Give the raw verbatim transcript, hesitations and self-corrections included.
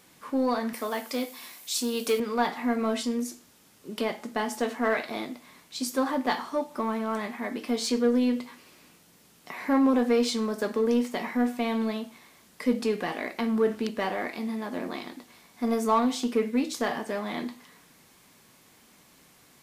cool and collected. She didn't let her emotions get the best of her, and she still had that hope going on in her because she believed her motivation was a belief that her family could do better and would be better in another land. And as long as she could reach that other land,